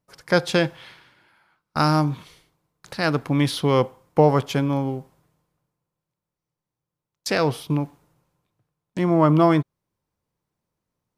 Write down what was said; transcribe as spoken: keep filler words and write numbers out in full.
Така че а, трябва да помисля повече, но цялостно имало е много